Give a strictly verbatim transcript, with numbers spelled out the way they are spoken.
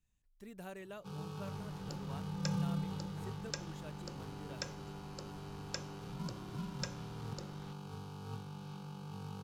त्रिधारेला ओंकारनाथ भगवान नामे सिद्धपुरुषाचे मंदिर आहे.